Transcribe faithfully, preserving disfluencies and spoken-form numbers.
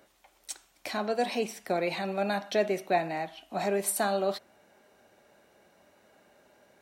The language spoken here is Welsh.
Cafodd yr heithgor ei hanfon adre ddydd Gwener oherwydd salwch